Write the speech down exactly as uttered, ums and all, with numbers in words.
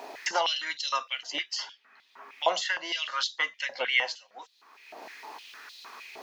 de la lluita de partits, on seria el respecte que li és degut?